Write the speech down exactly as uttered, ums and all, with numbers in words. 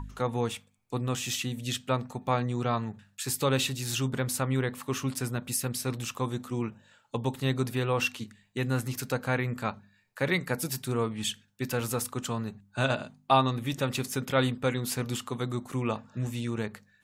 Ciekawość. Podnosisz się i widzisz plan kopalni uranu. Przy stole siedzi z żubrem Samiurek w koszulce z napisem Serduszkowy Król. Obok niego dwie lożki. Jedna z nich to ta Karynka. Karynka, co ty tu robisz? Pytasz zaskoczony. He, Anon, witam cię w centrali Imperium Serduszkowego Króla, mówi Jurek.